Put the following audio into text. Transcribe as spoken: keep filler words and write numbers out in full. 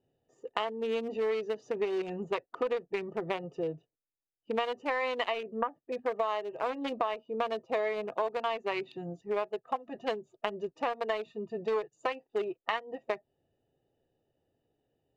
and the injuries of civilians that could have been prevented. Humanitarian aid must be provided only by humanitarian organizations who have the competence and determination to do it safely and effectively.